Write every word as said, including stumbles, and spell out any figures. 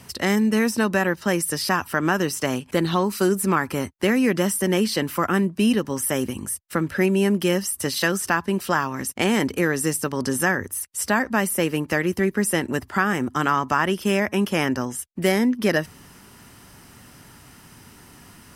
And there's no better place to shop for Mother's Day than Whole Foods Market. They're your destination for unbeatable savings, from premium gifts to show-stopping flowers and irresistible desserts. Start by saving thirty-three percent with Prime on all body care and candles. Then get a